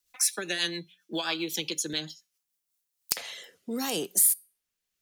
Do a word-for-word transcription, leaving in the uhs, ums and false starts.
for then why you think it's a myth. Right.